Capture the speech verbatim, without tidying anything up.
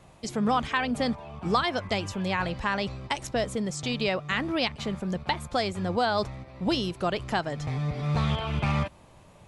It's from Rod Harrington, live updates from the Ali Pally, experts in the studio and reaction from the best players in the world. We've got it covered.